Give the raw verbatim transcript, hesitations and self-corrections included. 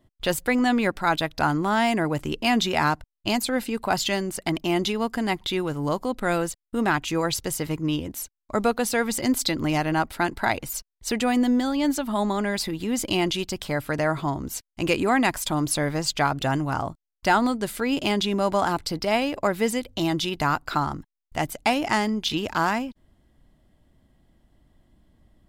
Just bring them your project online or with the Angie app, answer a few questions, and Angie will connect you with local pros who match your specific needs. Or book a service instantly at an upfront price. So join the millions of homeowners who use Angie to care for their homes and get your next home service job done well. Download the free Angie mobile app today or visit Angie dot com. That's A N G I